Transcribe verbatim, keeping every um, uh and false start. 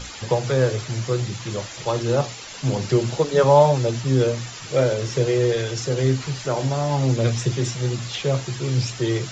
On campait avec mon pote depuis genre trois heures. Bon, on était au premier rang, on a pu euh, ouais, serrer, serrer tous leurs mains, on a, s'est fait signer des t-shirts et tout, c'était...